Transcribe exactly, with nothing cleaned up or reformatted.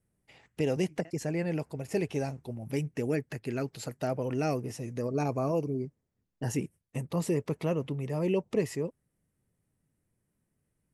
pero de estas que salían en los comerciales que daban como veinte vueltas, que el auto saltaba para un lado, que se doblaba para otro, y así. Entonces después, claro, tú mirabas los precios